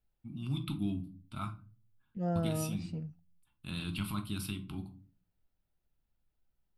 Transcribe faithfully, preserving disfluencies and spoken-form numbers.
muito gol, tá? Porque Ah, assim, sim. é, eu tinha falado que ia sair pouco.